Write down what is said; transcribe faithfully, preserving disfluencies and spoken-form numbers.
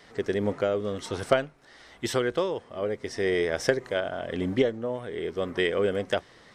que tenemos cada uno de nuestros CEFAM y sobre todo ahora que se acerca el invierno, eh, donde obviamente